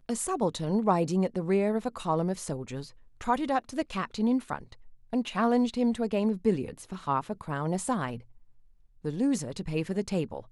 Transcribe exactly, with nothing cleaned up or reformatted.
A subaltern riding at the rear of a column of soldiers trotted up to the captain in front and challenged him to a game of billiards for half a crown a side, the loser to pay for the table.